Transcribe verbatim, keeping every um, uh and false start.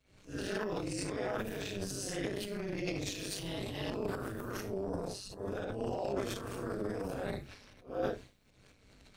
There will be some applications to say that human beings just can't handle perfect virtual worlds, or that we'll always prefer the real thing, but